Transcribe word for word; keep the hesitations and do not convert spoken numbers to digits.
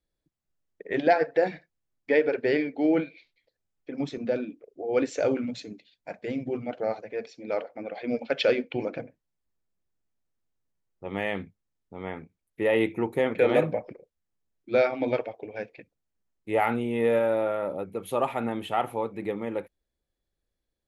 اللاعب ده جايب أربعين جول في الموسم ده ال- وهو لسه اول موسم دي أربعين جول مره واحده كده، بسم الله الرحمن الرحيم، وما خدش اي بطوله كمان. تمام. تمام. في اي كلو كام كده كمان؟ الاربع كلوهات. لا، هم الاربع كلوهات كده. يعني آه، ده بصراحة انا مش عارف اودي جمالك.